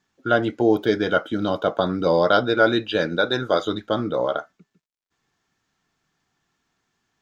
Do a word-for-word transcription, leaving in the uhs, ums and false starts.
La nipote della più nota Pandora della leggenda del vaso di Pandora.